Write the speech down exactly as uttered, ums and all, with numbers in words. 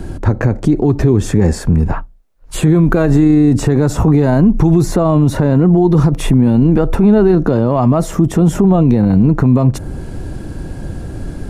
박학기 오태호 씨가 했습니다. 지금까지 제가 소개한 부부싸움 사연을 모두 합치면 몇 통이나 될까요? 아마 수천 수만 개는 금방